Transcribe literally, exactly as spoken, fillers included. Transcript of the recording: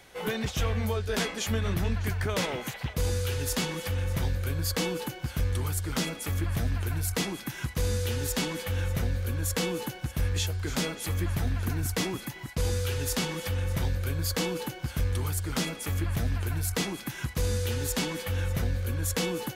Wenn ich joggen wollte, hätte ich mir einen Hund gekauft. Pumpen ist gut, Pumpen ist gut. Du hast gehört, so viel Pumpen ist gut. Pumpen ist gut, Pumpen ist gut. Ich hab gehört, so viel Pumpen ist gut. Pumpen ist gut, Pumpen ist gut. Du hast gehört, so viel Pumpen ist gut. Pumpen ist gut, Pumpen ist gut.